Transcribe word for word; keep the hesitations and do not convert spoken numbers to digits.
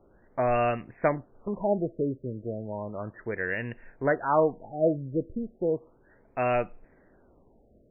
um, some some conversation going on on Twitter, and like I'll I'll repeat this uh,